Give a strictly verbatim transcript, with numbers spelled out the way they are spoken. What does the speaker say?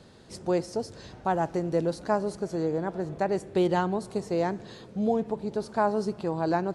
dispuestos para atender los casos que se lleguen a presentar. Esperamos que sean muy poquitos casos y que ojalá no